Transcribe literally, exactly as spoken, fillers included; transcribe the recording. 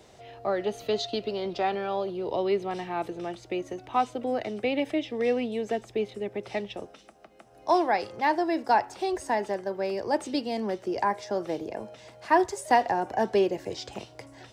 or just fish keeping in general, you always want to have as much space as possible, and betta fish really use that space to their potential. Alright, now that we've got tank size out of the way, let's begin with the actual video. How to set up a betta fish tank.